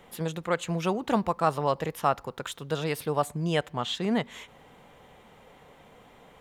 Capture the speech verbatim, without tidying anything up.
Между прочим, уже утром показывала тридцатку, так что даже если у вас нет машины,